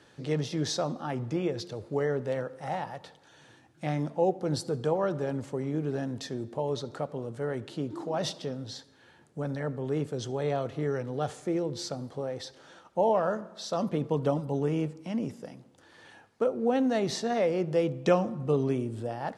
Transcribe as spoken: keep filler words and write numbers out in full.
gives you some idea as to where they're at, and opens the door then for you to then to pose a couple of very key questions when their belief is way out here in left field someplace. Or some people don't believe anything. But when they say they don't believe that,